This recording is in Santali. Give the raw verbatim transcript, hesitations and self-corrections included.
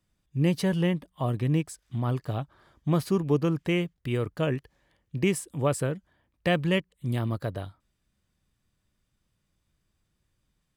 ᱱᱮᱪᱟᱨᱞᱮᱱᱰ ᱚᱨᱜᱮᱱᱤᱠᱥ ᱢᱟᱞᱠᱟ ᱢᱟᱥᱩᱨ ᱵᱚᱫᱚᱞ ᱛᱮ ᱯᱤᱭᱳᱨᱠᱟᱞᱴ ᱰᱤᱥᱣᱟᱥᱟᱨ ᱴᱮᱵᱞᱮᱴ ᱧᱟᱢᱟᱠᱟᱫᱟ